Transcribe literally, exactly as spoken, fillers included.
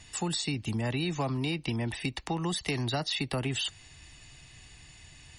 folo sy dimy arivo amin'ny dimy amby fitopolo sy telonjato sy fito arivo.